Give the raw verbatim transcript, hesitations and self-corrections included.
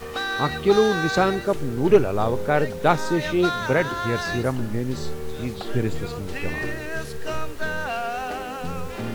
اکھ کِلوٗ نِسان کپ نوٗڈل علاوٕ کر دَہ سیشے برٛٮ۪ڈ ہیر سِرم میٲنِس چیٖزٕ فہرستس منٛز جمع۔